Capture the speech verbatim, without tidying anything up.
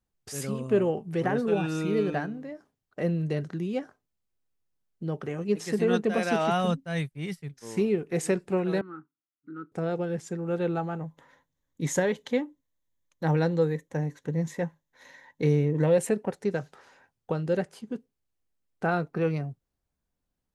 Sí, Pero pero ver por eso algo así de el... grande en el día, no creo que el Es que si no cerebro te está pase grabado está difícil, po. Sí, ese es el problema. No estaba con el celular en la mano. ¿Y sabes qué? Hablando de estas experiencias, eh, la voy a hacer cortita. Cuando era chico, estaba creo que en